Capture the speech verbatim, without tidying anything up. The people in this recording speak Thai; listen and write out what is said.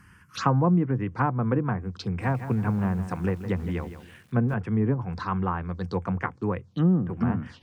คำว่ามีประสิทธิภาพมันไม่ได้หมายถึงแค่คุณทำงานสำเร็จอย่างเดียวมันอาจจะมีเรื่องของไทม์ไลน์มาเป็นตัวกำกับด้วยถูกไหม